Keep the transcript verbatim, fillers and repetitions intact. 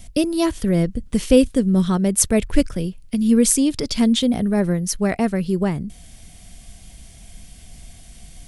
In Yathrib, the faith of Muhammad spread quickly, and he received attention and reverence wherever he went.